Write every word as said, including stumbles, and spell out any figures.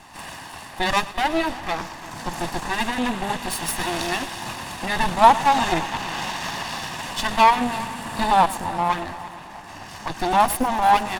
Tai yra ta vieta, kur tu tikrai gali būti su savimi neribotą laiką. Čia gauni tylos malonę. O tylos malonė